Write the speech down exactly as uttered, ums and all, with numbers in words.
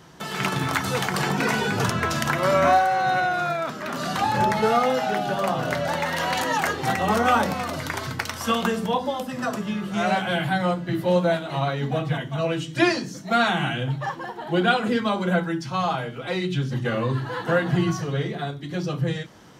Good job, good job. All right. So there's one more thing that we do here. Uh, uh, hang on, before then I want to acknowledge this man. Without him I would have retired ages ago, very peacefully, and because of him